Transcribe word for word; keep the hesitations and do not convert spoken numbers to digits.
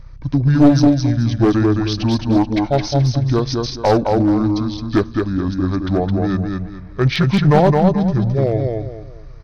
but the wheels of Evie's wedding stood were tossing the guests outwards as deftly as they had drawn them in, and she could not admit him long.